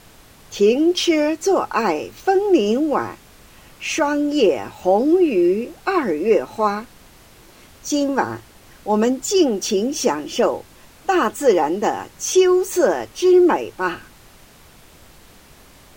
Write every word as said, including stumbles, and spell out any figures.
停吃做爱分明晚，霜叶红于二月花。今晚我们尽情享受大自然的秋色之美吧。